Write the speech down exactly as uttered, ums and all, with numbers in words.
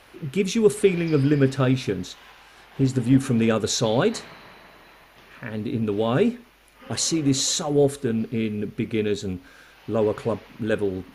gives you a feeling of limitations. Here's the view from the other side, hand in the way. I see this so often in beginners and lower club level